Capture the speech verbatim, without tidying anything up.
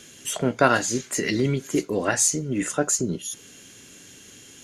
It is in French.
Puceron parasite limité aux racines du Fraxinus.